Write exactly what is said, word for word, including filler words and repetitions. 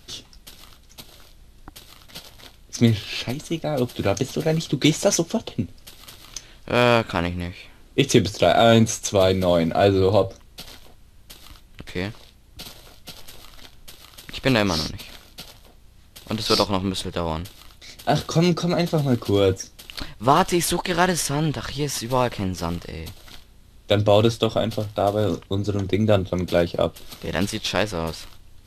Ist mir scheißegal, ob du da bist oder nicht. Du gehst da sofort hin. Äh, kann ich nicht. Ich zähle bis drei. Eins, zwei, neun. Also hopp. Okay. Ich bin da immer noch nicht. Und es wird auch noch ein bisschen dauern. Ach komm, komm einfach mal kurz. Warte, ich suche gerade Sand. Ach, hier ist überall kein Sand, ey. Dann bau das doch einfach da bei unserem Ding dann, dann gleich ab. Ja, dann sieht scheiße aus.